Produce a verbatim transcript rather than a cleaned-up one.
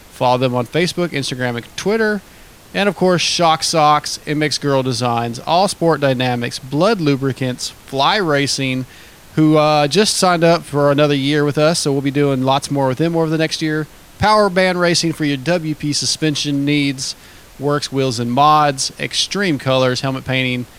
Follow them on Facebook, Instagram, and Twitter. And of course, Shock Socks, M X Girl Designs, All Sport Dynamics, Blood Lubricants, Fly Racing, who uh, just signed up for another year with us, so we'll be doing lots more with them over the next year. Power Band Racing for your W P suspension needs, Works Wheels and Mods, Extreme Colors, Helmet Painting,